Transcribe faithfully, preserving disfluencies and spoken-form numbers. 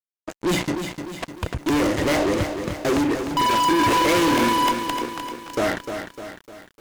Yeah, that way.